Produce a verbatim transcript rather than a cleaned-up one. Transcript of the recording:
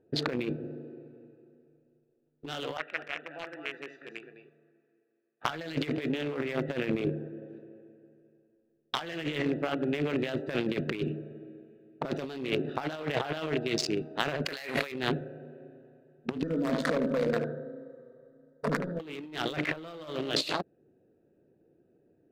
చేసుకొని నాలుగు వాక్యాలు కంఠపాఠం చేసేసుకుని వాళ్ళని చెప్పి నేను కూడా చేస్తానని, వాళ్ళని చేసిన ప్రాంతం నేను కూడా చేస్తానని చెప్పి కొంతమంది హడావుడి హడావుడి చేసి అర్హత లేకపోయినా బుద్ధులు మార్చుకోకపోయినా కుటుంబంలో ఎన్ని అల్లకల్లోలు ఉన్న